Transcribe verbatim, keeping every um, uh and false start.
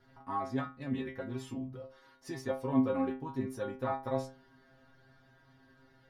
Asia e America del Sud. Se si affrontano le potenzialità tras-